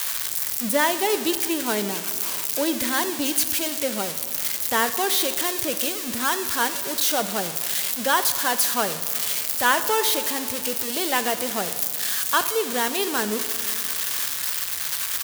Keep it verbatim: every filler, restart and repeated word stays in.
জায়গায় বিক্রি হয় না, ওই ধান বীজ ফেলতে হয়। তারপর সেখান থেকে ধান ফান উৎসব হয়, গাছ ফাছ হয়, তারপর সেখান থেকে তুলে লাগাতে হয়। আপনি গ্রামের মানুষ,